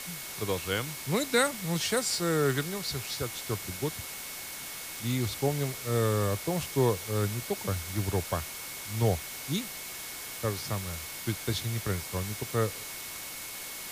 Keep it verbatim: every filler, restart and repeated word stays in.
Продолжаем. Ну и да, вот сейчас э, вернемся в шестьдесят четвёртый год и вспомним э, о том, что э, не только Европа, но и та же самая, точнее неправильно сказал, не только